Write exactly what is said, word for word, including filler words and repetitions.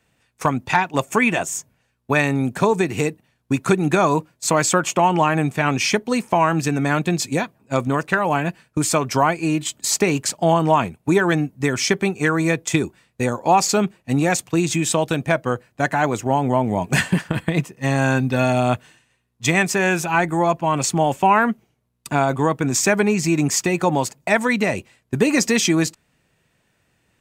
From Pat LaFridas. When COVID hit, we couldn't go, so I searched online and found Shipley Farms in the mountains, yeah, of North Carolina, who sell dry-aged steaks online. We are in their shipping area, too. They are awesome, and yes, please use salt and pepper. That guy was wrong, wrong, wrong. Right? And uh, Jan says, I grew up on a small farm, uh, grew up in the seventies, eating steak almost every day. The biggest issue is